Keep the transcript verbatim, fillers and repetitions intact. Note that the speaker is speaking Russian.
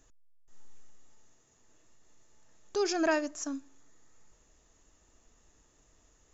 тоже нравится